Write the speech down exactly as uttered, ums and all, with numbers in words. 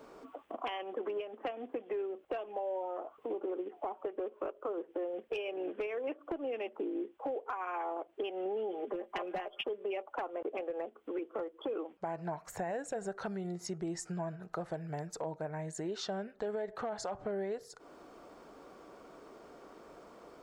And we intend to do some more food relief packages for persons in various communities who are in need, and that should be upcoming in the next week or two. Badenoch says, as a community-based non-government organization, the Red Cross operates